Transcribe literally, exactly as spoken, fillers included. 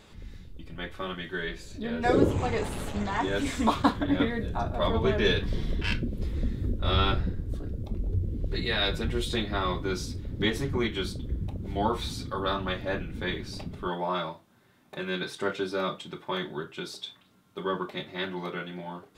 You can make fun of me, Grace. Your yes. nose like it smacked yes. your yep, it probably did. Uh, but yeah, it's interesting how this basically just morphs around my head and face for a while, and then it stretches out to the point where it just the rubber can't handle it anymore.